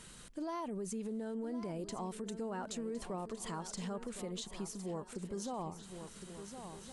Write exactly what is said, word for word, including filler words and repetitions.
The latter was even known one day to offer to go out to Ruth Roberts' house to help her finish a piece of work for the bazaar.